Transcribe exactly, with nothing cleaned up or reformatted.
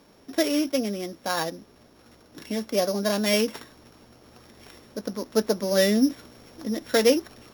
put anything in the inside. Here's the other one that I made with the with the balloons. Isn't it pretty?